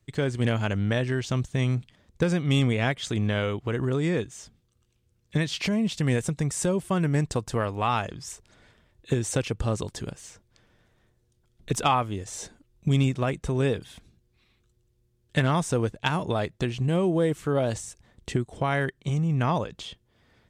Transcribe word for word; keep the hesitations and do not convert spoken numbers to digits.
because we know how to measure something doesn't mean we actually know what it really is. And it's strange to me that something so fundamental to our lives is such a puzzle to us. It's obvious. We need light to live. And also, without light, there's no way for us to acquire any knowledge.